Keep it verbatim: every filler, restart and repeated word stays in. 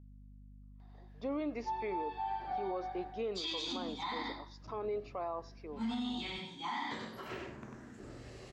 During this period, he was again recognized for his outstanding trial skill.